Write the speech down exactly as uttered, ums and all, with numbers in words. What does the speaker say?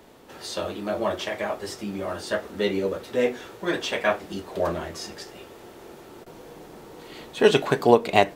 So you might want to check out this D V R in a separate video, but today we're going to check out the E Core nine sixty. So here's a quick look at